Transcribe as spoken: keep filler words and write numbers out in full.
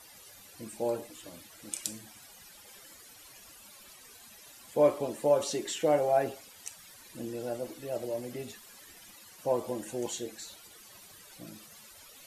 and five, sorry, five point five six straight away, and the other, the other one we did five point four six. So.